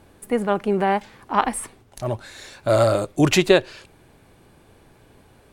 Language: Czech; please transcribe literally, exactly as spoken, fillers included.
s velkým V a S. Ano, určitě